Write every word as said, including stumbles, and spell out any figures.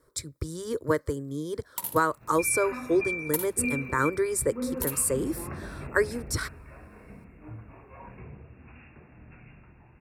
to be what they need while also holding limits and boundaries that keep them safe? Are you tired?